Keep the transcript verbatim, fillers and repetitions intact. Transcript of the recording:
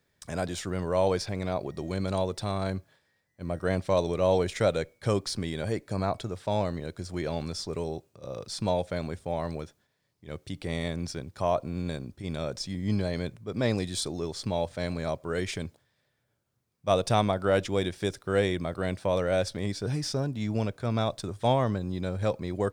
And I just remember always hanging out with the women all the time. And my grandfather would always try to coax me, you know, hey, come out to the farm, you know, because we own this little uh, small family farm with, you know, pecans and cotton and peanuts, you, you name it, but mainly just a little small family operation. By the time I graduated fifth grade, my grandfather asked me, he said, hey, son, do you want to come out to the farm and, you know, help me work